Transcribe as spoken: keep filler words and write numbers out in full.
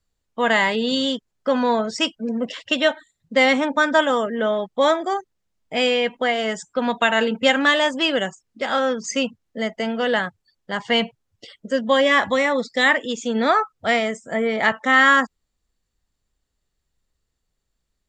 por ahí, como, sí, es que yo de vez en cuando lo, lo pongo, eh, pues como para limpiar malas vibras. Yo sí, le tengo la, la fe. Entonces voy a, voy a buscar y si no, pues eh, acá